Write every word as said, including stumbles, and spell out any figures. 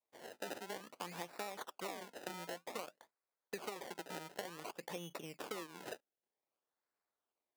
on her first grant in the plot, before she became famous for painting trees.